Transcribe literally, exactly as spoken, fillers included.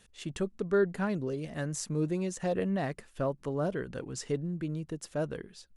She took the bird kindly, and smoothing his head and neck, felt the letter that was hidden beneath its feathers.